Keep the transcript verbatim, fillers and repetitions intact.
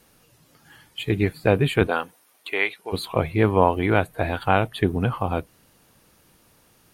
شگفت‌زده شدم که یک عذرخواهی واقعی و از ته قلب چگونه خواهد بود.